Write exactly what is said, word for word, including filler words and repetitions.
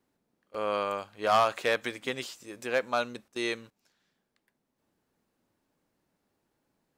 Äh, ja, okay, beginne ich direkt mal mit dem